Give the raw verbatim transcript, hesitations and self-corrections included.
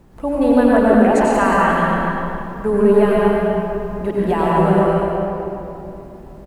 พรุ่งนี้มันวันหยุดราชการดูหรือยังหยุดยาวด้วย